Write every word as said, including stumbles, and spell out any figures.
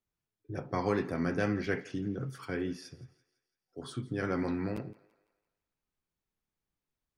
La parole est à Madame Jacqueline Fraysse, pour soutenir l'amendement.